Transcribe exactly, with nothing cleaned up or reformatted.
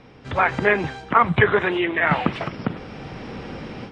Black men, I'm bigger than you now.